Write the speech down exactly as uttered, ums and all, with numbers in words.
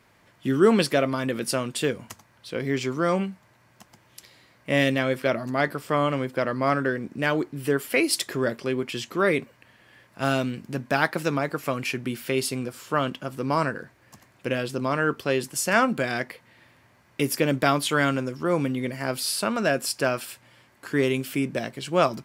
Your room has got a mind of its own too. So here's your room. And now we've got our microphone and we've got our monitor. Now they're faced correctly, which is great. Um, the back of the microphone should be facing the front of the monitor. But as the monitor plays the sound back, it's going to bounce around in the room, and you're going to have some of that stuff creating feedback as well.